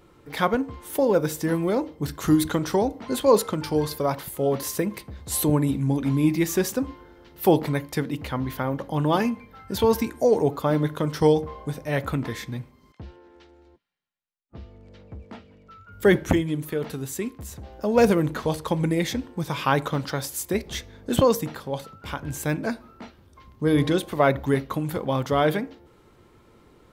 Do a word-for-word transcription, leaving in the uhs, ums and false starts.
Cabin, full leather steering wheel with cruise control, as well as controls for that Ford Sync Sony multimedia system. Full connectivity can be found online, as well as the auto climate control with air conditioning. Very premium feel to the seats, a leather and cloth combination with a high contrast stitch, as well as the cloth pattern centre. Really does provide great comfort while driving.